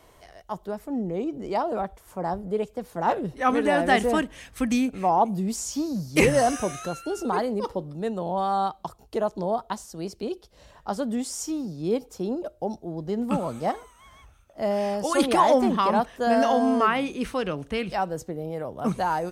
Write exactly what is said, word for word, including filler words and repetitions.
At du er fornøyd. Jeg hadde vært flau, direkte flau. Ja, men det er jo derfor. Fordi... Hva du sier i den podcasten som er inne i podden min nå, akkurat nå, as we speak. Altså, du sier ting om Odin Våge. Eh, og ikke om ham, at, uh, men om meg i forhold til. Ja, det spiller ingen rolle. Det er jo